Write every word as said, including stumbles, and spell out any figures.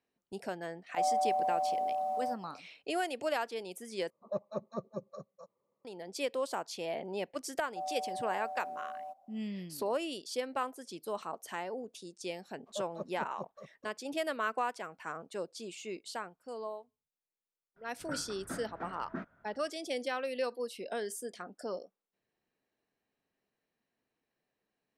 你可能还是借不到钱呢、欸。为什么？因为你不了解你自己的，你能借多少钱，你也不知道你借钱出来要干嘛、欸。嗯，所以先帮自己做好财务体检很重要。那今天的麻瓜讲堂就继续上课咯。我们来复习一次好不好？摆脱金钱焦虑六部曲二十四堂课。